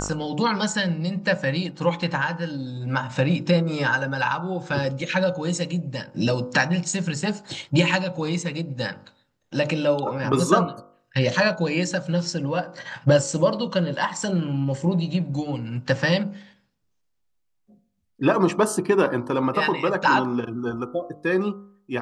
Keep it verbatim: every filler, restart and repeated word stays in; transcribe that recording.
بس موضوع مثلا ان انت فريق تروح تتعادل مع فريق تاني على ملعبه، فدي حاجة كويسة جدا. لو اتعادلت صفر صفر دي حاجة كويسة جدا. لكن لو يعني مثلا، بالظبط. هي حاجة كويسة في نفس الوقت، بس برضو كان الأحسن المفروض يجيب جون، أنت فاهم؟ لا مش بس كده، انت لما تاخد يعني بالك من التعادل. ال- ال- اللقاء الثاني